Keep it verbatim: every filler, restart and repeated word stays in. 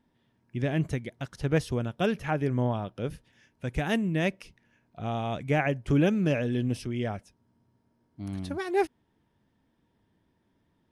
إذا أنت اقتبست ونقلت هذه المواقف فكأنك آه قاعد تلمع للنسويات. تبع نفس